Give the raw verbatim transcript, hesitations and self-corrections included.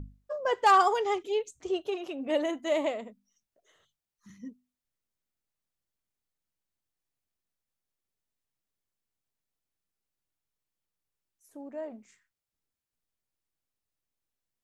बताओ ना कि ठीक है कि गलत है। सूरज।